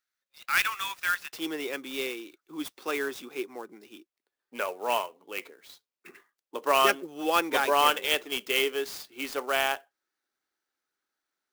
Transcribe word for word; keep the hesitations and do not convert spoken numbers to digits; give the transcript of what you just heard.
I don't know if there's a team in the N B A whose players you hate more than the Heat. No, wrong. Lakers. LeBron, one guy LeBron, Anthony Davis, he's a rat.